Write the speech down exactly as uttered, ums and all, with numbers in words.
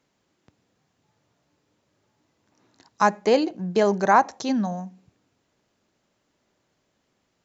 отель белград кино